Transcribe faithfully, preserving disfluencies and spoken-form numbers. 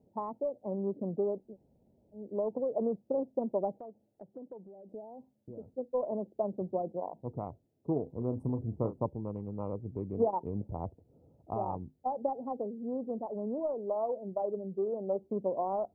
packet, and you can do it locally. I mean, it's so simple. That's like a simple blood draw. Yeah. It's a simple, inexpensive blood draw. Okay, cool. And then someone can start supplementing, and that has a big in- yeah. impact. Um, yeah, that, that has a huge impact. When you are low in vitamin D, and most people are,